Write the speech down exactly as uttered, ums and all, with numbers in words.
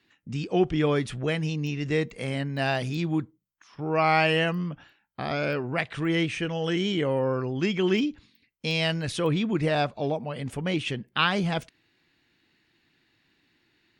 the opioids when he needed it, and uh, he would try them uh, recreationally or legally, and so he would have a lot more information. I have